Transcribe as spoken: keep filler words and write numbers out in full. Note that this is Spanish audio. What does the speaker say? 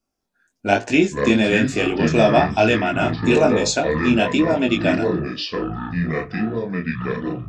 La actriz tiene herencia yugoslava, alemana, irlandesa y nativa americana.